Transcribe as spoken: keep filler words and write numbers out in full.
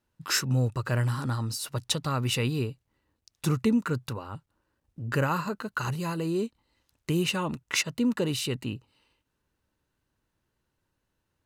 क्ष्मोपकरणानां स्वच्छताविषये त्रुटिं कृत्वा ग्राहककार्यालये तेषां क्षतिं करिष्यति।